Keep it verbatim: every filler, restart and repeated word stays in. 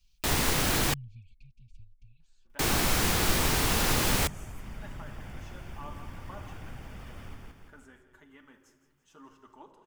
קיימת שלוש דקות,